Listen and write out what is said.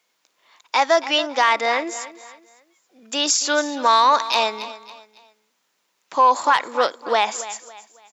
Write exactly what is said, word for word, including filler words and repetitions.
Evergreen Gardens, Djitsun Mall, and Poh Huat Road West.